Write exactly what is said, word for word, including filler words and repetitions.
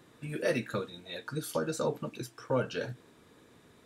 You edit code in here. Because if I just open up this project,